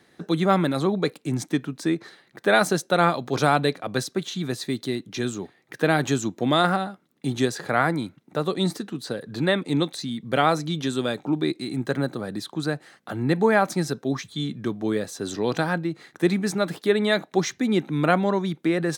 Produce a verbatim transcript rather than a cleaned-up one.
podíváme na zoubek instituci, která se stará o pořádek a bezpečí ve světě jazzu, která jazzu pomáhá i jazz chrání. Tato instituce dnem i nocí brázdí jazzové kluby i internetové diskuze a nebojácně se pouští do boje se zlořády, kteří by snad chtěli nějak pošpinit mramorový piedest